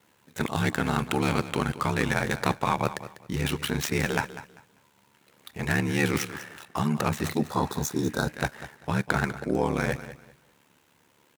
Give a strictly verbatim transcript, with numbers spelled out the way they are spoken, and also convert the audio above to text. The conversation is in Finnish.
että aikanaan tulevat tuonne Galileaan ja tapaavat Jeesuksen siellä. Ja näin Jeesus antaa siis lupauksen siitä, että vaikka hän kuolee